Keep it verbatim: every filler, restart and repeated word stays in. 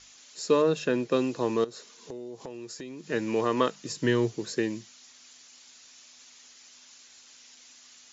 Sir Shenton Thomas, Ho Hong Sing, and Mohammad Ismail Hussain.